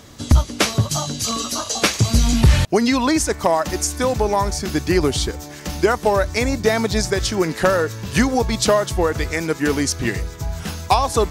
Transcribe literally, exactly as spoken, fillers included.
When you lease a car, it still belongs to the dealership. Therefore, any damages that you incur, you will be charged for at the end of your lease period. Also,